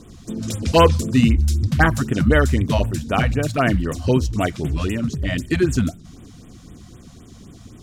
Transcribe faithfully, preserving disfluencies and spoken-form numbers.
of the African American Golfers Digest. I am your host, Michael Williams, and it is an